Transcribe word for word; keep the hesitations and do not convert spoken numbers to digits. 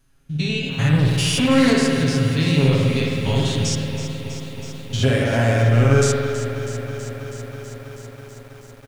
B. I'm curious this video of the emotions. J. I noticed.